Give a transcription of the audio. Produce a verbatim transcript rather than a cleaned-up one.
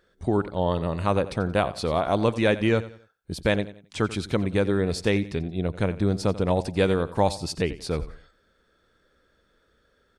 report on on how that turned out. So I, I love the idea. Hispanic churches coming together in a state and, you know, kind of doing something all together across the state. So